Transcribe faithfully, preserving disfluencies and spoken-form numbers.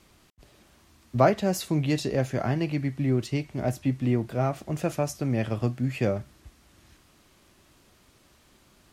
Weiters fungierte er für einige Bibliotheken als Bibliograph und verfasste mehrere Bücher.